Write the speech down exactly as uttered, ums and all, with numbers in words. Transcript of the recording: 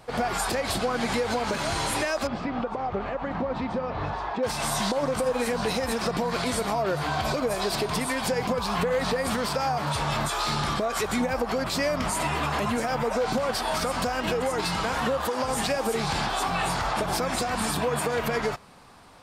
Takes one to give one, but never seemed to bother him. Every punch he took just motivated him to hit his opponent even harder. Look at that, just continue to take punches. Very dangerous style. But if you have a good chin and you have a good punch, sometimes it works. Not good for longevity, but sometimes it's worked very effective.